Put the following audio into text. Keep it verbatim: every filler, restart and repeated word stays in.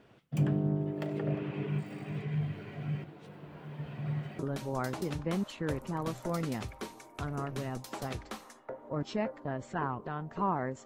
Boulevard in Ventura, California, on our website, or check us out on Cars